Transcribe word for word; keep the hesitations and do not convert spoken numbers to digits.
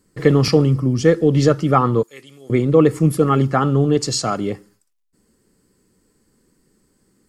che non sono incluse o disattivando e rimuovendo le funzionalità non necessarie.